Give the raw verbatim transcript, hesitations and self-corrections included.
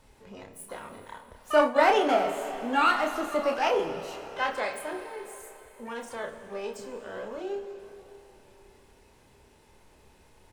Hands down and up. So readiness, not a specific age. That's right. Sometimes you want to start way too early.